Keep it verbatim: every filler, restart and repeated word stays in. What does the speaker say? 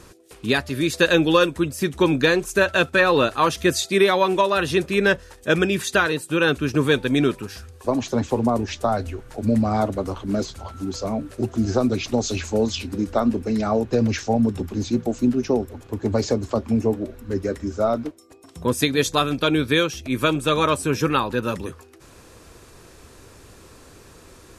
E ativista angolano conhecido como Gangsta apela aos que assistirem ao Angola-Argentina a manifestarem-se durante os noventa minutos. Vamos transformar o estádio como uma arma de arremesso de revolução, utilizando as nossas vozes, gritando bem alto, temos fome do princípio ao fim do jogo, porque vai ser de facto um jogo mediatizado. Consigo deste lado António Deus e vamos agora ao seu jornal D W.